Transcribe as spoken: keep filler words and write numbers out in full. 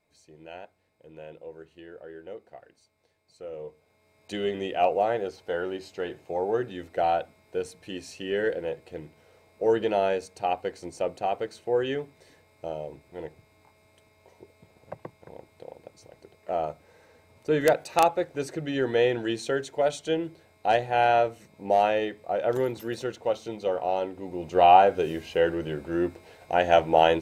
You've seen that. And then over here are your note cards. So doing the outline is fairly straightforward. You've got this piece here, and it can organize topics and subtopics for you. Um, I'm gonna, I don't want that selected. Uh, so you've got topic. This could be your main research question. I have my, I, everyone's research questions are on Google Drive that you've shared with your group. I have mine